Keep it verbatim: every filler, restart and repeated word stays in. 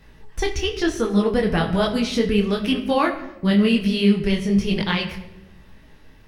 to teach us a little bit about what we should be looking for when we view Byzantine Ike.